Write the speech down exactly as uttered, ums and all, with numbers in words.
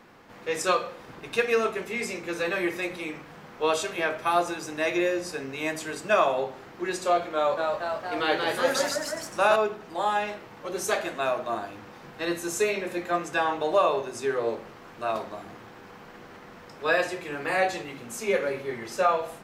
Okay, so it can be a little confusing because I know you're thinking, well, shouldn't we have positives and negatives? And the answer is no. We're just talking about, am I the first loud line or the second loud line? And it's the same if it comes down below the zero loud line. Well, as you can imagine, you can see it right here yourself.